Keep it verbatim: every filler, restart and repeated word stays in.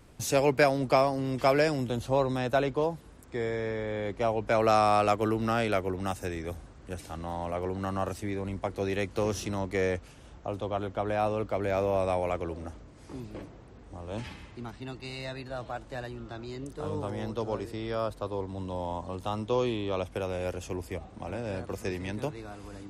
Se ha golpeado un, ca- un cable, un tensor metálico que, que ha golpeado la, la columna y la columna ha cedido. Ya está, no, la columna no ha recibido un impacto directo, sino que al tocar el cableado, el cableado ha dado a la columna. Uh-huh. ¿Vale? Imagino que habéis dado parte al ayuntamiento. Ayuntamiento, policía, está todo el mundo al tanto y a la espera de resolución, ¿vale? Del procedimiento.